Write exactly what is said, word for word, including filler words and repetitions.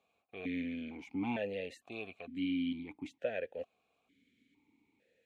eh, smania isterica di acquistare